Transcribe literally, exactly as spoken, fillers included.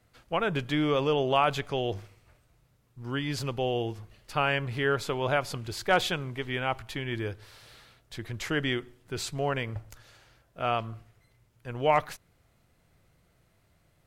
Wanted to do a little logical, reasonable time here, so we'll have some discussion, give you an opportunity to, to contribute this morning, um, and walk